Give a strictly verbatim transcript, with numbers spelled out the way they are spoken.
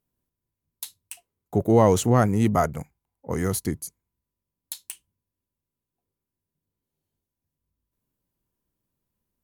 Cocoa House wà ní Ìbàdàn, Ọ̀yọ́ State.